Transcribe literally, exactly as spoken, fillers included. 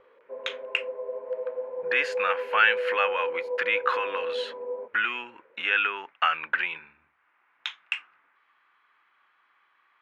This na fine flower with three colors, blue, yellow and green.